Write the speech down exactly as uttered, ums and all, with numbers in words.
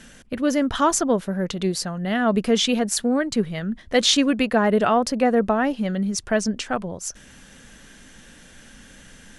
It was impossible for her to do so now, because she had sworn to him that she would be guided altogether by him in his present troubles.